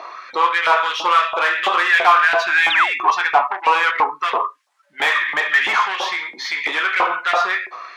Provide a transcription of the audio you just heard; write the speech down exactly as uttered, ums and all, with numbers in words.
Todo que la consola traía, no traía cable H D M I, cosa que tampoco le había preguntado. Me, me, me dijo, sin, sin que yo le preguntase,